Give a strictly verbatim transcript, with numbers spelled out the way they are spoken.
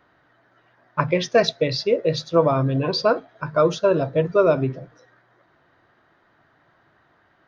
Aquesta espècie es troba amenaça a causa de la pèrdua d'hàbitat.